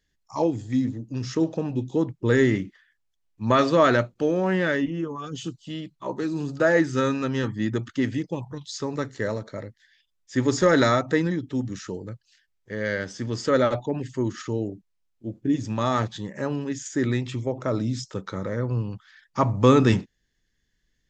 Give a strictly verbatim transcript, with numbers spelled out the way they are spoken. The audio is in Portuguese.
ao vivo, um show como o do Coldplay, mas olha, põe aí, eu acho que talvez uns dez anos na minha vida, porque vi com a produção daquela, cara. Se você olhar, tem no YouTube o show, né? É, se você olhar como foi o show, o Chris Martin é um excelente vocalista, cara. É um, a banda